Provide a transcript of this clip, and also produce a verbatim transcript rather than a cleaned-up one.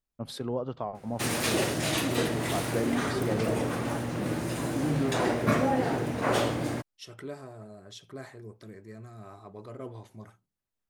نفس الوقت طعمها في نفس الوقت، وهتلاقي نفس العيار. شكلها شكلها حلو الطريقة دي، انا هبقى اجربها في مرة.